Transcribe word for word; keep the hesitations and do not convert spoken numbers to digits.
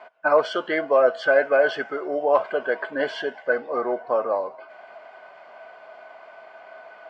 Außerdem war er zeitweise Beobachter der Knesset beim Europarat.